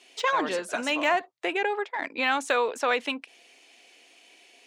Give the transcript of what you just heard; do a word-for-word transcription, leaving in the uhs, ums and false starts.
challenges and they get they get overturned, you know? So so I think